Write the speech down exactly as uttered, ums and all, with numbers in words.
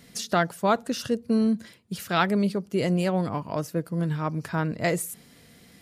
stark fortgeschritten. Ich frage mich, ob die Ernährung auch Auswirkungen haben kann. Er ist